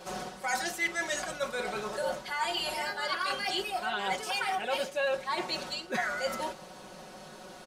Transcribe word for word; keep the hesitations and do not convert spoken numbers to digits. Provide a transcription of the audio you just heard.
Fashion street में मिले तो नब्बे रुपए का। तो हाय, ये है हमारी Pinky. Hello mister. Hi Pinky, let's go.